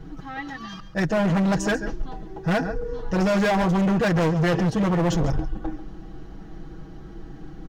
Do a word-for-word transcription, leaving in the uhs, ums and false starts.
এই তোমার ঠান্ডা লাগছে? হ্যাঁ, তাহলে যাও যে আমার বন্ধু উঠাই দাও, তুমি চুলা করে বসো।